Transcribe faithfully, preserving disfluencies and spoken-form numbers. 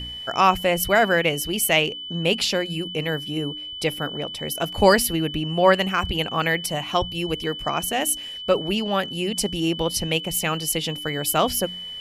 office, wherever it is, we say, make sure you interview different realtors. Of course, we would be more than happy and honored to help you with your process, but we want you to be able to make a sound decision for yourself. So